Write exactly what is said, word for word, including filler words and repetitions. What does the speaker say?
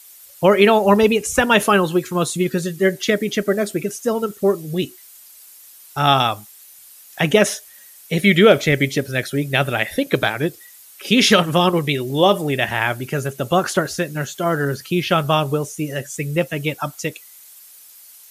Or, you know, or maybe it's semifinals week for most of you because their championship are next week. It's still an important week. Um, I guess if you do have championships next week, now that I think about it, Keyshawn Vaughn would be lovely to have because if the Bucs start sitting their starters, Keyshawn Vaughn will see a significant uptick